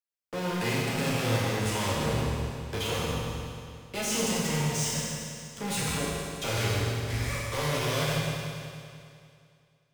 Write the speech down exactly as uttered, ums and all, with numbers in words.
要现在这样想，多少后？